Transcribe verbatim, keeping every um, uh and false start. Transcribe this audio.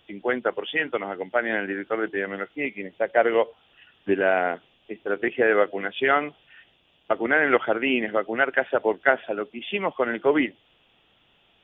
cincuenta por ciento, nos acompañan el director de epidemiología y quien está a cargo de la estrategia de vacunación, vacunar en los jardines, vacunar casa por casa, lo que hicimos con el COVID.